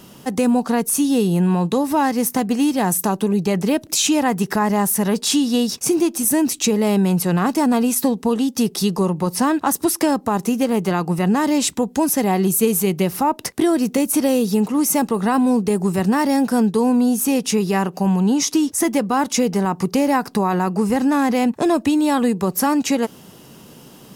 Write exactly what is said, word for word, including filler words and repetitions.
democrației în Moldova, restabilirea statului de drept și eradicarea sărăciei. Sintetizând cele menționate, analistul politic Igor Boțan a spus că partidele de la guvernare își propun să realizeze de fapt prioritățile incluse în programul de guvernare încă în două mii zece, iar comuniștii să debarce de la puterea actuală a guvernare. În opinia lui Boțan, cele